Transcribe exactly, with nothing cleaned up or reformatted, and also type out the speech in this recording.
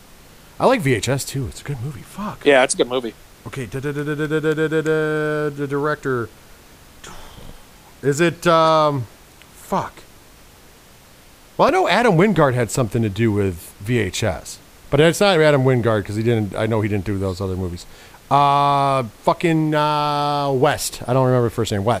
I like V H S too. It's a good movie. Fuck. Yeah, it's a good movie. Okay, da, da, da, da, da, da, da, da, da, the director. Is it, um, fuck. Well, I know Adam Wingard had something to do with V H S. But it's not Adam Wingard because he didn't, I know he didn't do those other movies. Uh, fucking, uh, West. I don't remember the first name. West.